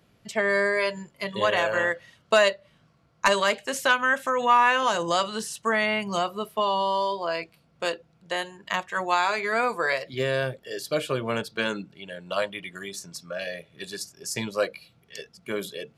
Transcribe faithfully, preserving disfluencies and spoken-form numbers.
her and, and yeah. whatever. But I like the summer for a while. I love the spring, love the fall. Like, but then after a while, you're over it. Yeah, especially when it's been, you know, ninety degrees since May. It just, it seems like it goes, it